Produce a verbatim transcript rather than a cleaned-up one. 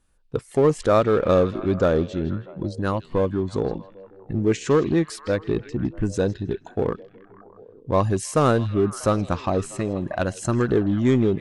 The fourth daughter of Udaijin was now twelve years old, and was shortly expected to be presented at court, while his son, who had sung the high sand at a summer day reunion